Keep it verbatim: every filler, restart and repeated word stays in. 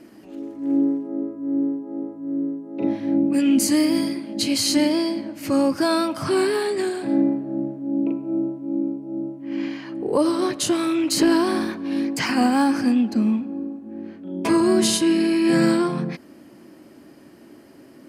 问自己是否很快乐，我装着他很懂，不需要。